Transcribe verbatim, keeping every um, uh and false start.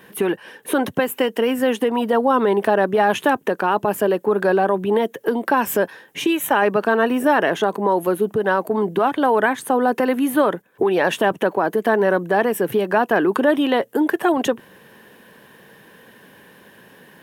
Sunt peste treizeci de mii de oameni care abia așteaptă ca apa să le curgă la robinet în casă și să aibă canalizare, așa cum au văzut până acum doar la oraș sau la televizor. Unii așteaptă cu atâta nerăbdare să fie gata lucrările, încât au început